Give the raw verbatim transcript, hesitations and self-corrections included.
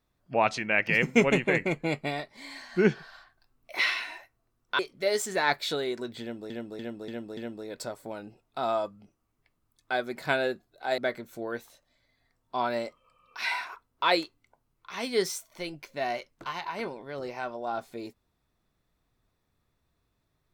watching that game. What do you think? I, this is actually legitimately, legitimately, legitimately, legitimately a tough one. Um, I've been kind of I back and forth on it. I, I just think that I, I don't really have a lot of faith